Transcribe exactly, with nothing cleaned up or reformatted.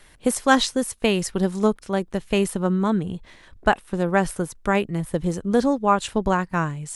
His fleshless face would have looked like the face of a mummy, but for the restless brightness of his little watchful black eyes.